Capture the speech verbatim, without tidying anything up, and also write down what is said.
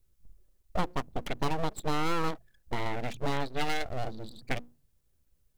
To, to, to kytaru moc ne, ale když jsme jezdili z